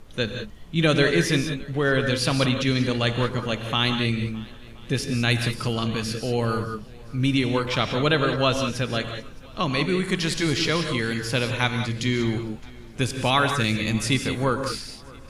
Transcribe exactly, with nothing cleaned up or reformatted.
that, you know, there isn't where there's somebody doing the legwork of like finding this Knights of Columbus or Media Workshop or whatever it was and said like, oh, maybe we could just do a show here instead of having to do this bar thing and see if it works.